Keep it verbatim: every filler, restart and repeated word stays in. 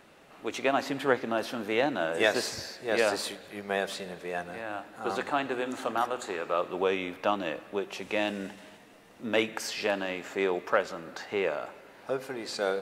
which again I seem to recognize from Vienna. Is yes, this, yes, yeah. this you, you may have seen in Vienna. Yeah. There's um, a kind of informality about the way you've done it, which again makes Genet feel present here. Hopefully so.